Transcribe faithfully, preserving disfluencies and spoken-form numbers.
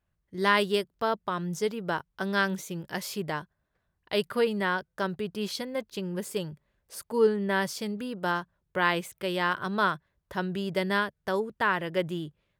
ꯂꯥꯏ ꯌꯦꯛꯄ ꯄꯥꯝꯖꯔꯤꯕ ꯑꯉꯥꯡꯁꯤꯡ ꯑꯁꯤꯗ ꯑꯩꯈꯣꯏꯅ ꯀꯝꯄꯤꯇꯤꯁꯟꯅꯆꯤꯡꯕꯁꯤꯡ ꯁ꯭ꯀꯨꯜꯅ ꯁꯤꯟꯕꯤꯕ ꯄ꯭ꯔꯥꯏꯖ ꯀꯌꯥ ꯑꯃ ꯊꯝꯕꯤꯗꯅ ꯇꯧ ꯇꯥꯔꯒꯗꯤ